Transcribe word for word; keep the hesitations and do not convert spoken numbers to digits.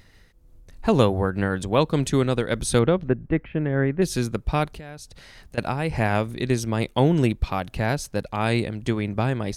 Hello, word nerds. Welcome to another episode of The Dictionary. This is the podcast that I have. It is my only podcast that I am doing by myself.